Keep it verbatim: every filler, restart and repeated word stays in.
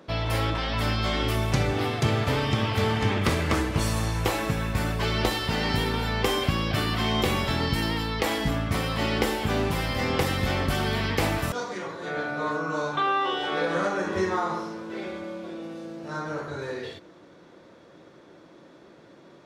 Nada menos que de